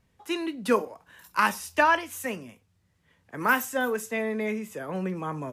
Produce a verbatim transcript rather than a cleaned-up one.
in the door, I started singing. And my son was standing there. He said, only my mother.